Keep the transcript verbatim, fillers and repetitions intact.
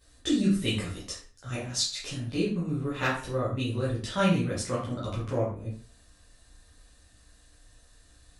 do you think of it? I asked Kennedy when we were half through our meal at a tiny restaurant on Upper Broadway.